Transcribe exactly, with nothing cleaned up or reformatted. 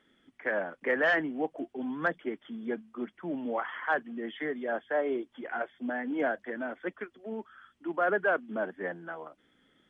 کە گەلانی وەکو ئومەتێکی یەکگرتو و موحەد لەژێر یاسایەکی ئاسمانیە پێناسە کرد بوو دووبارە دابمەرزێننەوە.